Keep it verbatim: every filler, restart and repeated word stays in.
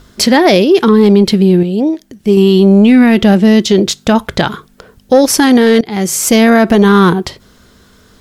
Today I am interviewing the neurodivergent doctor, also known as Sarah Bernard.